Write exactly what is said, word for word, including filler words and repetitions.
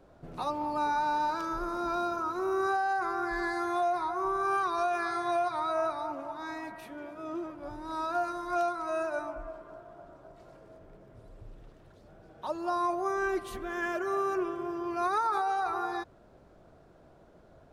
Allahu Ekber, Allah.